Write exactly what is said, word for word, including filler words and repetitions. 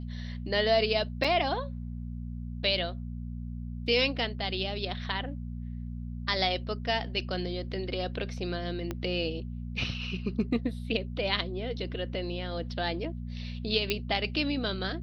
No lo haría, pero, pero, sí me encantaría viajar a la época de cuando yo tendría aproximadamente siete años, yo creo tenía ocho años, y evitar que mi mamá